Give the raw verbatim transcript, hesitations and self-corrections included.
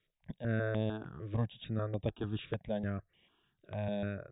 wrócić na, na takie wyświetlenia